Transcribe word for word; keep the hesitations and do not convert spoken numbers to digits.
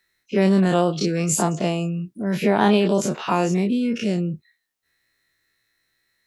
if you're in the middle of doing something, or if you're unable to pause, maybe you can